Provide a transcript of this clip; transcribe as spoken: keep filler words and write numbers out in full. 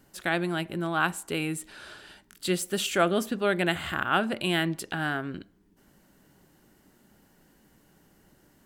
describing like in the last days, just the struggles people are going to have. And, um,